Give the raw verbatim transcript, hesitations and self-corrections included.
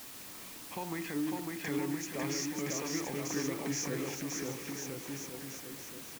How many calories does a serving of Kueh Lapis have?